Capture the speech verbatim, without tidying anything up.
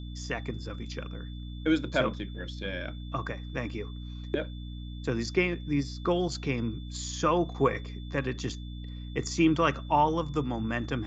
seconds of each other. It was the penalty so, first. Yeah, yeah. Okay, thank you. Yep. So these game these goals came so quick that it just it seemed like all of the momentum